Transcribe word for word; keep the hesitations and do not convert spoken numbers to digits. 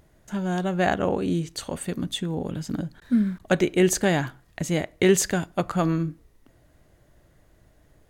har været der hvert år i, tror femogtyve år eller sådan noget. Mm. Og det elsker jeg. Altså jeg elsker at komme